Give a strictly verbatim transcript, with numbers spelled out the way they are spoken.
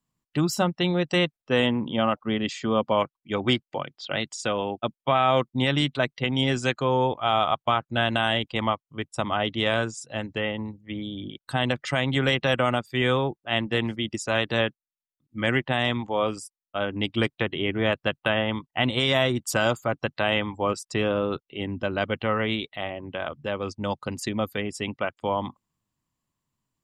do something with it, then you're not really sure about your weak points, right? So about nearly like ten years ago, uh, a partner and I came up with some ideas, and then we kind of triangulated on a few, and then we decided maritime was a neglected area at that time, and A I itself at the time was still in the laboratory, and uh, there was no consumer-facing platform.